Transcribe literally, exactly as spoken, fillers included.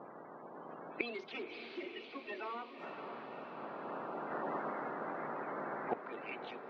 Venus Kid hit the scoop his arm. Who could hit you?